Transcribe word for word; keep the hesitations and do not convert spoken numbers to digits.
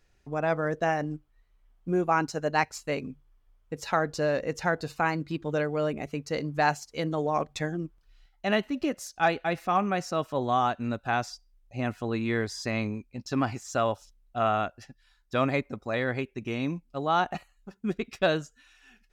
whatever, then move on to the next thing. It's hard to, it's hard to find people that are willing, I think, to invest in the long term. And I think it's, I, I found myself a lot in the past handful of years saying to myself, uh, don't hate the player, hate the game a lot, because